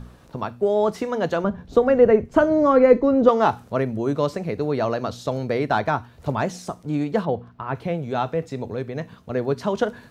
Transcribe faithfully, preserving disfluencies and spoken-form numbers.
同埋過千蚊嘅獎品送俾你哋親愛嘅觀眾啊！我哋每個星期都會有禮物送俾大家，同埋喺十二月一號阿 Ken 與阿啤節目裏邊咧，我哋會抽出